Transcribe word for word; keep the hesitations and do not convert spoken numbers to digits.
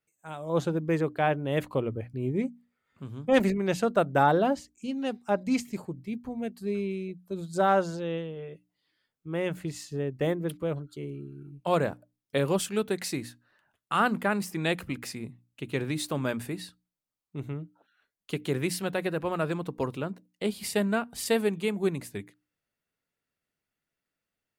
όσο δεν παίζει ο Κάρι είναι εύκολο παιχνίδι. Mm-hmm. Memphis, Minnesota, Dallas είναι αντίστοιχου τύπου με το Jazz, Memphis, Denver που έχουν και οι... Ωραία. Εγώ σου λέω το εξής. Αν κάνεις την έκπληξη και κερδίσεις το Memphis mm-hmm. και κερδίσεις μετά και τα επόμενα δύο με το Portland, έχεις ένα seven game winning streak.